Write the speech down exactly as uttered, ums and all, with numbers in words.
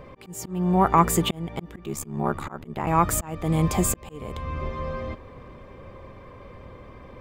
consuming more oxygen and producing more carbon dioxide than anticipated.